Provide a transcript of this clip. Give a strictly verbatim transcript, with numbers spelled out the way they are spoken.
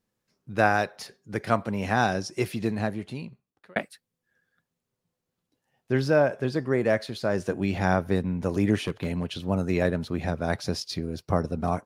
that the company has if you didn't have your team. Correct. There's a there's a great exercise that we have in the leadership game, which is one of the items we have access to as part of the